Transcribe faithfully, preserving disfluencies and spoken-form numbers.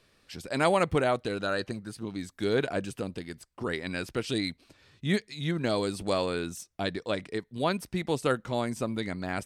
And I want to put out there that I think this movie is good. I just don't think it's great. And especially, you you know as well as I do, like, if once people start calling something a masterpiece,